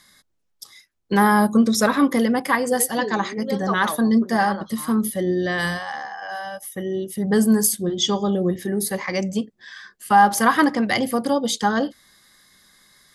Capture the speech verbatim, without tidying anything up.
انا كنت بصراحة مكلماك عايزة اسألك على حاجة كده. انا عارفة ان انت بتفهم في ال في ال في البيزنس والشغل والفلوس والحاجات دي. فبصراحة انا كان بقالي فترة بشتغل